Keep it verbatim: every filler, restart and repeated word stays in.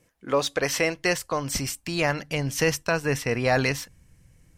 Los presentes consistían en cestas de cereales.